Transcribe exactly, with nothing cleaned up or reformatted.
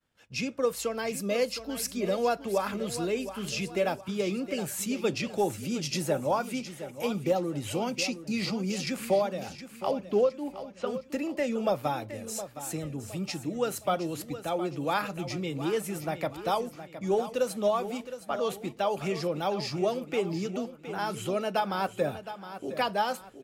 de profissionais médicos que irão atuar nos leitos de terapia intensiva de covid dezenove em Belo Horizonte e Juiz de Fora. Ao todo, são trinta e uma vagas, sendo vinte e duas para o Hospital Eduardo de Menezes, na capital, e outras nove para o Hospital Regional João Penido, na Zona da Mata. O cadastro